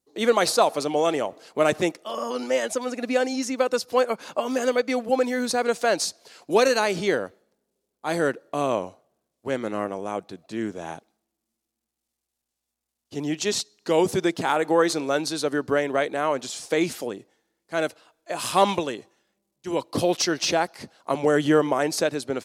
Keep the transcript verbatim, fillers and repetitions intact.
Even myself as a millennial, when I think, oh man, someone's going to be uneasy about this point, or oh man, there might be a woman here who's having an offense. What did I hear? I heard, oh, women aren't allowed to do that. Can you just go through the categories and lenses of your brain right now and just faithfully, kind of humbly do a culture check on where your mindset has been